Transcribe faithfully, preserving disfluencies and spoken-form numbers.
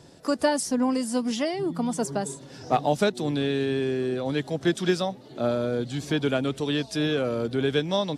Quotas selon les objets ou comment ça se passe ? Bah, en fait, on est, on est complet tous les ans euh, du fait de la notoriété euh, de l'événement. Donc